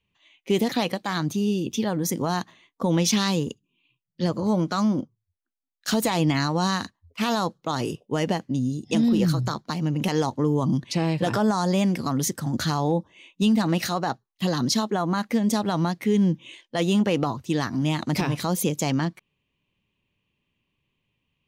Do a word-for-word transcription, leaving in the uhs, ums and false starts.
คือถ้าใครก็ตามที่ที่เรารู้สึกว่าคงไม่ใช่เราก็คงต้องเข้าใจนะว่าถ้าเราปล่อยไว้แบบนี้ยังคุยกับเขาต่อไปมันเป็นการหลอกลวงแล้วก็ล้อเล่นกับความรู้สึกของเขายิ่งทำให้เขาแบบถลำชอบเรามากขึ้นชอบเรามากขึ้นแล้วยิ่งไปบอกทีหลังเนี่ยมันทำให้เขาเสียใจมาก